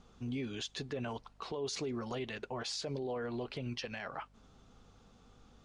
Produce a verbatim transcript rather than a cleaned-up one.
used to denote closely related or similar-looking genera.